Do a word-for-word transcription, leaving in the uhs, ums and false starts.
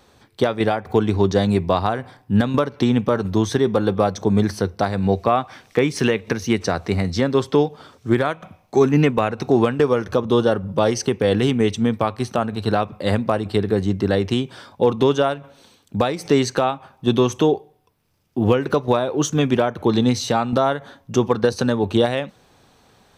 क्या विराट कोहली हो जाएंगे बाहर? नंबर तीन पर दूसरे बल्लेबाज को मिल सकता है मौका, कई सिलेक्टर्स ये चाहते हैं। जी हाँ दोस्तों, विराट कोहली ने भारत को वनडे वर्ल्ड कप दो हज़ार बाईस के पहले ही मैच में पाकिस्तान के खिलाफ अहम पारी खेलकर जीत दिलाई थी और दो हज़ार बाईस तेईस का जो दोस्तों वर्ल्ड कप हुआ है उसमें विराट कोहली ने शानदार जो प्रदर्शन है वो किया है।